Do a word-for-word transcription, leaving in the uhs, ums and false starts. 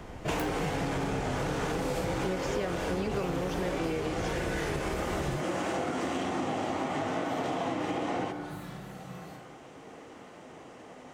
Не всем книгам нужно верить.